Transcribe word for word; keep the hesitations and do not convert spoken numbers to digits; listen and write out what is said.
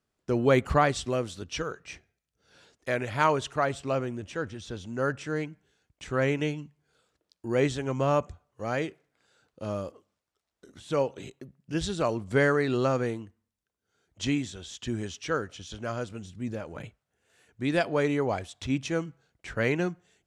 the way Christ loves the church. And how is Christ loving the church? It says nurturing, training, raising them up, right? Uh, so this is a very loving Jesus to his church. It says, now husbands, be that way. Be that way to your wives. Teach them, train them,